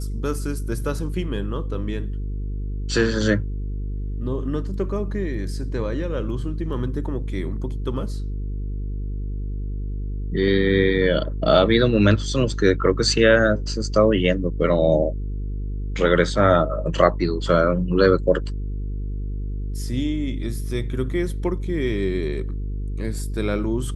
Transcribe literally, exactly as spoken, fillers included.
vas, estás en FIME, ¿no? También. Sí, sí, sí. ¿No, no te ha tocado que se te vaya la luz últimamente como que un poquito más? Eh, ha habido momentos en los que creo que sí ha, se ha estado yendo, pero regresa rápido, o sea, un leve corte. Sí, este, creo que es porque, este, la luz